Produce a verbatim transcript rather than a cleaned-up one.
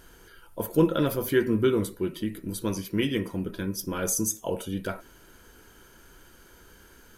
Aufgrund einer verfehlten Bildungspolitik muss man sich Medienkompetenz meistens autodidaktisch